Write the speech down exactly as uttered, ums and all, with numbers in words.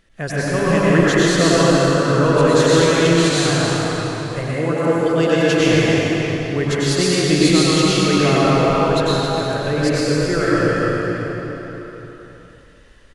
As the Kohen reached the summit, there rose a strange sound, a mournful plaintive chant, which seemed to be sung chiefly by the at the base of the pyramid.